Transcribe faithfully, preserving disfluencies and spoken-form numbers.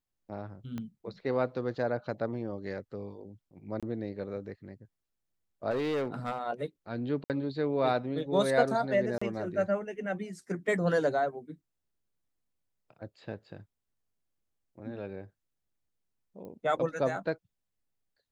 हाँ हाँ। हम्म। उसके बाद तो बेचारा खत्म ही हो गया, तो मन भी नहीं करता देखने का। और ये हाँ लेकिन अंजू पंजू से वो आदमी बिग को बॉस का यार था उसने पहले विनर सही बना चलता दिया। था वो, लेकिन अभी स्क्रिप्टेड होने लगा है वो भी। अच्छा अच्छा, होने लगा है। तो क्या बोल अब रहे थे कब आप? तक